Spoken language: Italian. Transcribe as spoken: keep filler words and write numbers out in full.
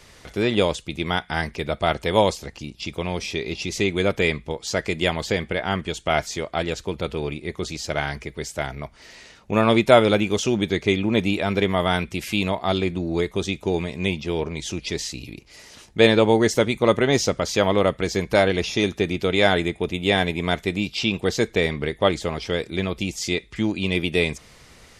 parte degli ospiti, ma anche da parte vostra. Chi ci conosce e ci segue da tempo sa che diamo sempre ampio spazio agli ascoltatori e così sarà anche quest'anno. Una novità, ve la dico subito, è che il lunedì andremo avanti fino alle due, così come nei giorni successivi. Bene, dopo questa piccola premessa passiamo allora a presentare le scelte editoriali dei quotidiani di martedì cinque settembre, quali sono cioè le notizie più in evidenza